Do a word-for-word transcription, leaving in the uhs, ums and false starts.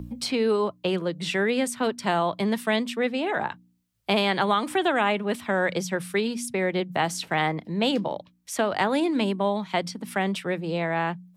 to a luxurious hotel in the French Riviera. And along for the ride with her is her free-spirited best friend, Mabel. So Ellie and Mabel head to the French Riviera,